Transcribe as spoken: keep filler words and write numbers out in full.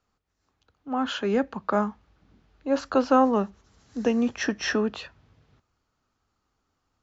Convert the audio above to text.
маша я пока я сказала да не чуть чуть